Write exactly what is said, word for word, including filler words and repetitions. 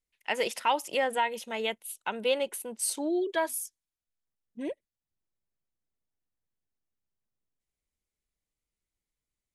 Also ich traue es ihr, sage ich mal, jetzt am wenigsten zu, dass. Hm?